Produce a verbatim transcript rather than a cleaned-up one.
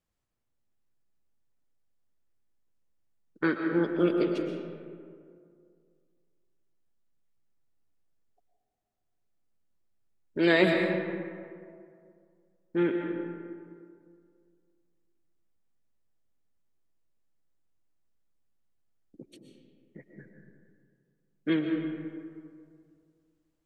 Mm, mm, mm, mm. Ouais. Mm. Mm.